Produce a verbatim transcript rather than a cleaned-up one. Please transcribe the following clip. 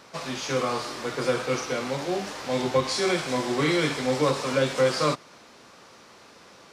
Еще раз доказать то, что я могу. Могу боксировать, могу выиграть и могу оставлять пояса.